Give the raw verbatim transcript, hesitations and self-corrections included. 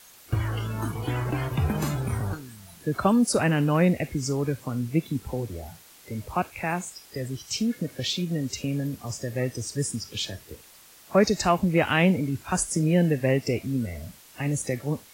Willkommen zu einer neuen Episode von Wikipedia, dem Podcast, der sich tief mit verschiedenen Themen aus der Welt des Wissens beschäftigt. Heute tauchen wir ein in die faszinierende Welt der E-Mail, eines der Grund-